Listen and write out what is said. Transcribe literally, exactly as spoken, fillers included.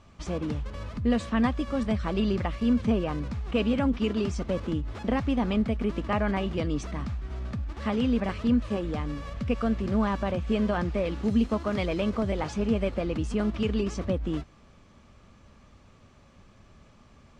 serie. Los fanáticos de Jalil Ibrahim Ceyhan, que vieron Curly y Sepeti, rápidamente criticaron al guionista. Jalil Ibrahim Ceyhan, que continúa apareciendo ante el público con el elenco de la serie de televisión Curly y Sepeti,